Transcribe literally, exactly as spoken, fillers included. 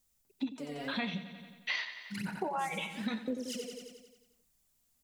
聞いてる。はい。怖い。